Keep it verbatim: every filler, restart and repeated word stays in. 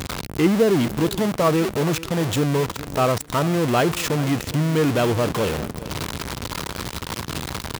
এইবারই প্রথম তাদের অনুষ্ঠানের জন্য তারা স্থানীয় লাইভ সঙ্গীত হিম্মেল ব্যবহার করেন।